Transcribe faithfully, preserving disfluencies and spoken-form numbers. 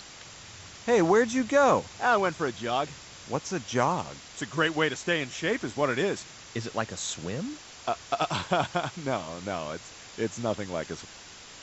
Hey, where'd you go? I went for a jog. What's a jog? It's a great way to stay in shape is what it is. Is it like a swim? Uh, uh, no, no, it's, it's nothing like a swim.